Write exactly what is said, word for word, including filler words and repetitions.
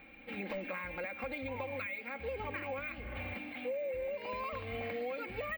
ยิงตรงกลางไปแล้วเขาจะยิงตรงไหนครับเข้ามาดูฮะโอ้โหสุดยอด